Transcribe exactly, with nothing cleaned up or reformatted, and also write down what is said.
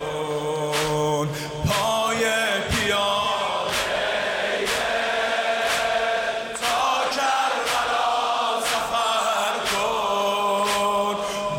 پای پیاده تا کربلا سفر کن.